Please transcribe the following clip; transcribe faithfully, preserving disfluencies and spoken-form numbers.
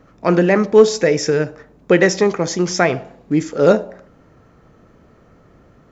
On the lamp post there is a pedestrian crossing sign with a